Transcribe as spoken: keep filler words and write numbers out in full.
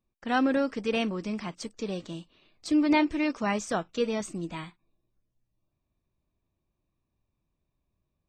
그러므로 그들의 모든 가축들에게 충분한 풀을 구할 수 없게 되었습니다.